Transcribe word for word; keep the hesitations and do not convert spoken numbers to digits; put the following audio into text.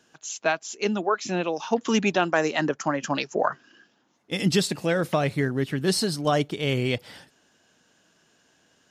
That's, that's in the works, and it'll hopefully be done by the end of twenty twenty-four. And just to clarify here, Richard, this is like a